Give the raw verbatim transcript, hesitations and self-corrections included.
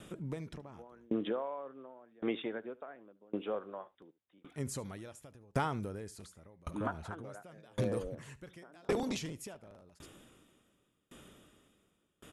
Ben trovato. Buongiorno agli amici di Radio Time, buongiorno a tutti. Insomma, gliela state votando adesso sta roba qua? Ma cioè, allora, come sta andando? Eh, Perché alle undici è iniziata la